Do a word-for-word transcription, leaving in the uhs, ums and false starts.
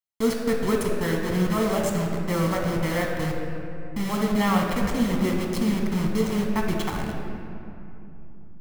Those quick wits of hers would enjoy lessons if they were rightly directed, and what is now a tricksy and busy teen become a busy, happy child.